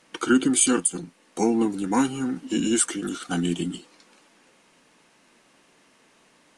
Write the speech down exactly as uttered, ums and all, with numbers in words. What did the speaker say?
Открытым сердцем, полным внимания и искренних намерений.